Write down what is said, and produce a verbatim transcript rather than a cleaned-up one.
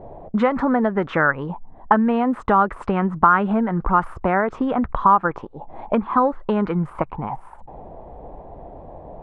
Gentlemen of the jury, a man's dog stands by him in prosperity and poverty, in health and in sickness.